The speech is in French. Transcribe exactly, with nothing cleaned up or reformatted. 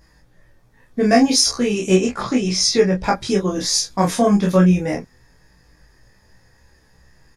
Le manuscrit est écrit sur le papyrus en forme de volume.